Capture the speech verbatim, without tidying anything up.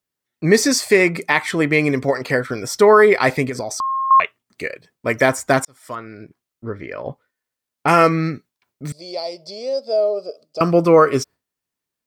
Missus Fig actually being an important character in the story, I think is also quite good. Like, that's that's a fun reveal. Um, the idea, though, that Dumbledore is